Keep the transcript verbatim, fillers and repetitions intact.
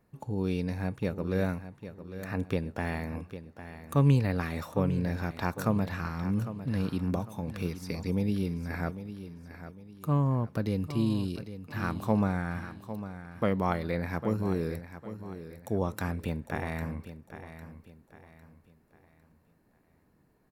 คุยนะครับเกี่ยวกับเรื่องการเปลี่ยนแปลงก็มีหลายๆคนนะครับทักเข้ามาถามในอินบ็อกซ์ของเพจเสียงที่ไม่ได้ยินนะครับก็ประเด็นที่ถามเข้ามาบ่อยๆเลยนะครับก็คือกลัวการเปลี่ยนแปลง